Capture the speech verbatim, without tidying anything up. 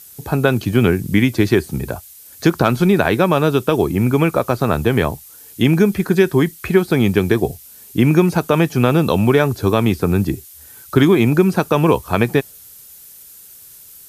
판단 기준을 미리 제시했습니다. 즉 단순히 나이가 많아졌다고 임금을 깎아서는 안 되며 임금 피크제 도입 필요성이 인정되고 임금 삭감에 준하는 업무량 저감이 있었는지, 그리고 임금 삭감으로 감액된